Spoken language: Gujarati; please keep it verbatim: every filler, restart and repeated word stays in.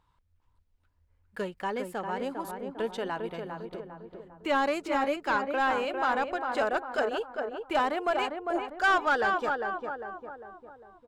ગઈકાલે સવારે હું સ્કૂટર ચલાવી રહ્યો હતો ત્યારે જ્યારે કાગડાએ મારા પર ચરક કરી ત્યારે મને ઉબકા આવવા લાગ્યા.